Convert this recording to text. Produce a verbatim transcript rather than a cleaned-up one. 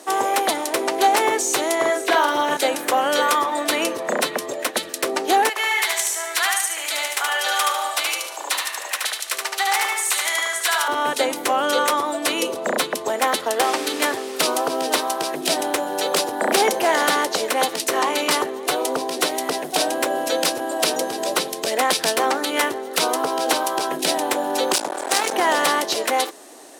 Blessings, Lord, they fall on me. Your goodness and mercy, they follow me. Blessings, Lord, they fall on me. When I call on you, call on you. Good God, you never tire. When I call on you, call on you. My God, you never